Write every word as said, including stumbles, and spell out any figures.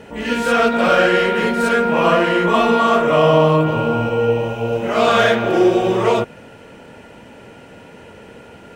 Isä äidiksen vaivalla raatoo.